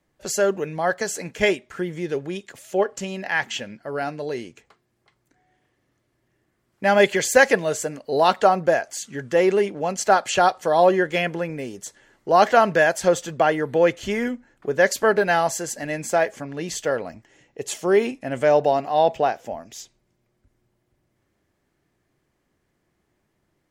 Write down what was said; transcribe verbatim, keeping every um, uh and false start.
Episode when Marcus and Kate preview the Week fourteen action around the league. Now make your second listen Locked On Bets, your daily one-stop shop for all your gambling needs. Locked On Bets, hosted by your boy Q, with expert analysis and insight from Lee Sterling. It's free and available on all platforms.